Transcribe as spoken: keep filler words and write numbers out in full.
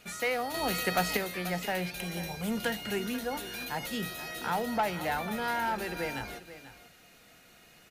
Paseo, este paseo que ya sabes que de momento es prohibido, aquí, a un baile, a una verbena.